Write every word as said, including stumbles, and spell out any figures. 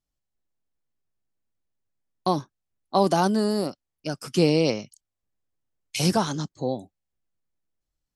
어, 어, 나는, 야, 그게 배가 안 아파.